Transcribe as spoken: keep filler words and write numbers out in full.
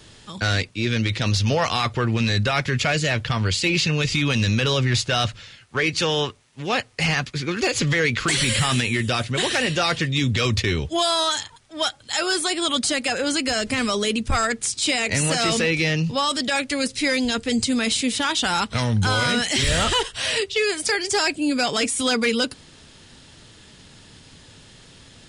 Oh. Uh, even becomes more awkward when the doctor tries to have conversation with you in the middle of your stuff. Rachel, what happens? That's a very creepy comment your doctor made. What kind of doctor do you go to? Well, well, it was like a little checkup. It was like a kind of a lady parts check. And what'd so, you say again? While the doctor was peering up into my shushasha, oh boy, um, yeah, she started talking about like celebrity look.